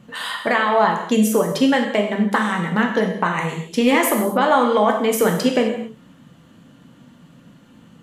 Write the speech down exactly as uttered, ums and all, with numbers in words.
เราอ่ะกินส่วนที่มันเป็นน้ำตาลมากเกินไปทีนี้สมมุติว่าเราลดในส่วนที่เป็น